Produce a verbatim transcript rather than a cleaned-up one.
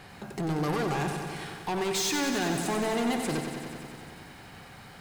in the lower left. I'll make sure that I'm formatting it for the